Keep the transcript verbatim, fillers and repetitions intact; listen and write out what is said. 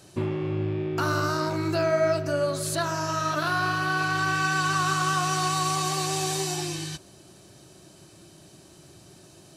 Under the sun.